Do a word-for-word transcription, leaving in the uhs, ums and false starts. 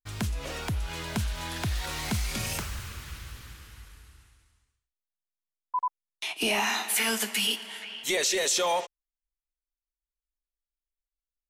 Yeah, feel the beat. Yes, yes, y'all.